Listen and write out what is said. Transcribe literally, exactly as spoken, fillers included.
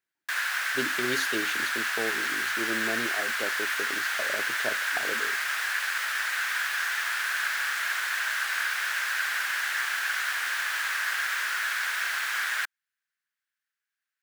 The Erie Station's control room is given many Art Deco fittings by architect Halliday.